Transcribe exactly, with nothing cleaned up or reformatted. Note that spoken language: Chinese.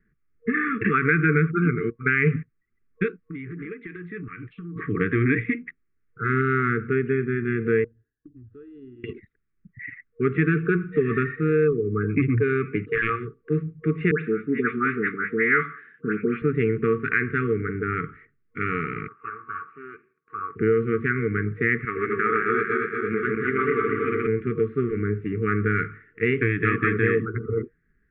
哇，那真的是很无奈。你你会觉得是蛮痛苦的，对不对？嗯，对对对对对。所以我觉得更多的是我们一个比较不不切实际的方式嘛，所以很多事情都是按照我们的呃想法去。比如说像我们现在讨论到的，我们希望我们的工作都是我们喜欢的，哎，对对对对。